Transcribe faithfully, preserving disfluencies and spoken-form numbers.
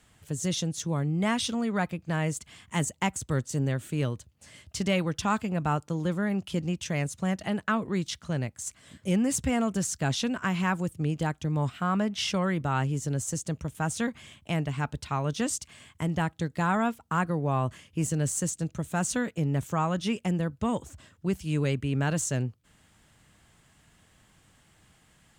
physicians who are nationally recognized as experts in their field. Today, we're talking about the liver and kidney transplant and outreach clinics. In this panel discussion, I have with me Doctor Mohammed Shoribah. He's an assistant professor and a hepatologist, and Doctor Gaurav Agarwal. He's an assistant professor in nephrology, and they're both with U A B Medicine.